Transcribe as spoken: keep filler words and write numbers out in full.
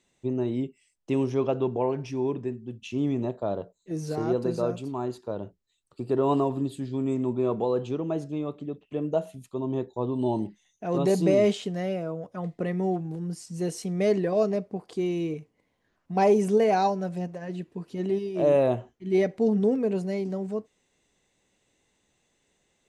vindo aí, tem um jogador bola de ouro dentro do time, né, cara? Seria Exato, legal exato. demais, cara. Porque, querendo ou não, o Vinícius Júnior não ganhou a bola de ouro, mas ganhou aquele outro prêmio da FIFA, que eu não me recordo o nome. É o Então, The assim, Best, né? É um, é um prêmio, vamos dizer assim, melhor, né? Porque mais leal, na verdade, porque ele, é. ele é por números, né? E não vou.